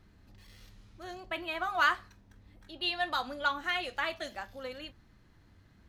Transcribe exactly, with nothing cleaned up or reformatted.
มึงเป็นไงบ้างวะอีบีมันบอกมึงร้องไห้อยู่ใต้ตึกอะกูเลยรีบ